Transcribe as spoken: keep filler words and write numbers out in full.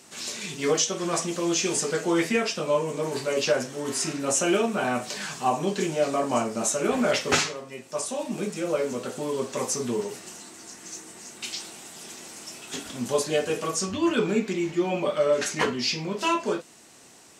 И вот чтобы у нас не получился такой эффект, что наружная часть будет сильно соленая, а внутренняя нормально соленая, чтобы выровнять посол, мы делаем вот такую вот процедуру. После этой процедуры мы перейдем к следующему этапу.